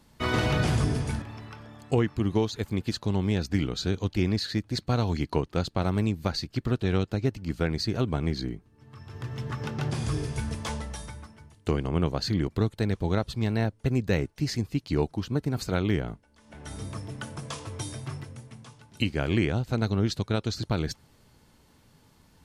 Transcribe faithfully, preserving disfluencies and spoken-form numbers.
Ο Υπουργός Εθνικής Οικονομίας δήλωσε ότι η ενίσχυση της παραγωγικότητας παραμένει βασική προτεραιότητα για την κυβέρνηση Αλμπανίζη. Το Ηνωμένο Βασίλειο πρόκειται να υπογράψει μια νέα πενηνταετή συνθήκη όκους με την Αυστραλία. Η Γαλλία θα αναγνωρίσει το κράτος της Παλαιστίνης.